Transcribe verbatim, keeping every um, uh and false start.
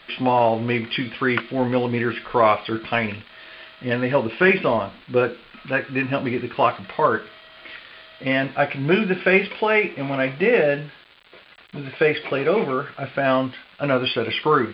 small, maybe two, three, four millimeters across. They're tiny. And they held the face on, but that didn't help me get the clock apart. And I could move the faceplate, and when I did move the faceplate over, I found another set of screws.